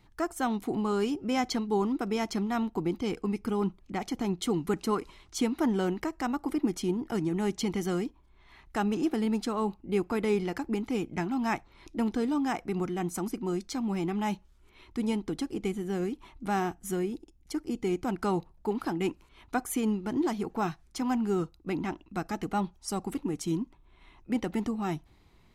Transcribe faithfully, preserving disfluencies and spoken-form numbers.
Các dòng phụ mới B A chấm bốn và B A chấm năm của biến thể Omicron đã trở thành chủng vượt trội, chiếm phần lớn các ca mắc covid mười chín ở nhiều nơi trên thế giới. Cả Mỹ và Liên minh châu Âu đều coi đây là các biến thể đáng lo ngại, đồng thời lo ngại về một làn sóng dịch mới trong mùa hè năm nay. Tuy nhiên, Tổ chức Y tế Thế giới và Giới chức Y tế toàn cầu cũng khẳng định vaccine vẫn là hiệu quả trong ngăn ngừa bệnh nặng và ca tử vong do covid mười chín. Biên tập viên Thu Hoài